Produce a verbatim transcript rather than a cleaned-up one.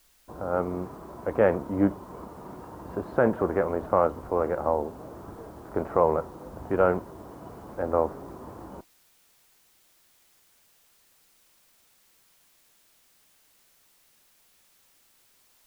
Um, again, you, it's essential to get on these fires before they get hold to control it. If you don't, end of.